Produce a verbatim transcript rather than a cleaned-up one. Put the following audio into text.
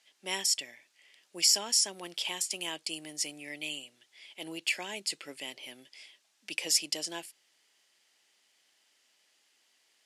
"Master, we saw someone casting out demons in your name, and we tried to prevent him because he does not